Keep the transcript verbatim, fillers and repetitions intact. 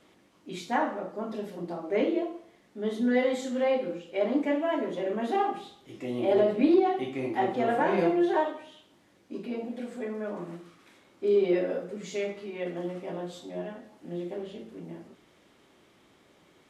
E estava contra a fonte da aldeia, mas não era em sobreiros, era em carvalhos, eram umas árvores. E quem ela via aquela vaca nos árvores. E quem encontrou foi o meu homem. E uh, por isso é que, mas aquela senhora, mas aquela se punha.